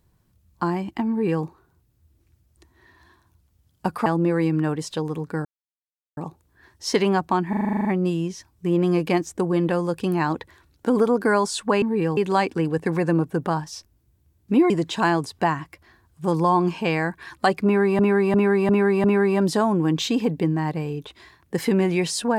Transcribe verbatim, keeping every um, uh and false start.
I am real. Across Miriam noticed a little girl, sitting up on her knees, leaning against the window looking out. The little girl swayed reeled lightly with the rhythm of the bus. Miriam, the child's back, the long hair, like Miriam, Miriam, Miriam, Miriam, Miriam's own when she had been that age, the familiar sway